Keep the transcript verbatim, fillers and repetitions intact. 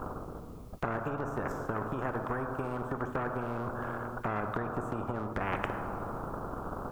Uh, eight assists, so he had a great game, superstar game. Uh, great to see him back.